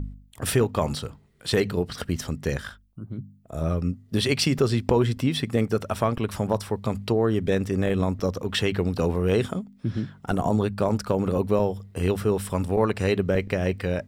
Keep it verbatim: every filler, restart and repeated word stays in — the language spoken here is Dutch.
veel kansen. Zeker op het gebied van tech. Mm-hmm. Um, dus ik zie het als iets positiefs. Ik denk dat afhankelijk van wat voor kantoor je bent in Nederland, dat ook zeker moet overwegen. Mm-hmm. Aan de andere kant komen er ook wel heel veel verantwoordelijkheden bij kijken